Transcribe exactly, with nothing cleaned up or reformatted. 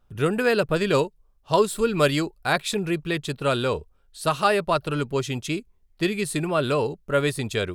రెండువేల పదిలో హౌస్ఫుల్ మరియు యాక్షన్ రీప్లే చిత్రాల్లో సహాయ పాత్రలు పోషించి తిరిగి సినిమాల్లో ప్రవేశించారు.